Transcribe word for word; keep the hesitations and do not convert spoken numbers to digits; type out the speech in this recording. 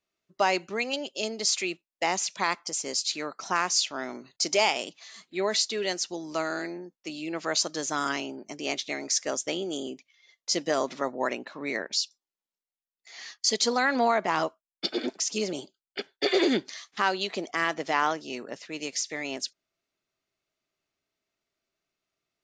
By bringing industry best practices to your classroom today, your students will learn the universal design and the engineering skills they need to build rewarding careers. So to learn more about, excuse me, how you can add the value of three D experience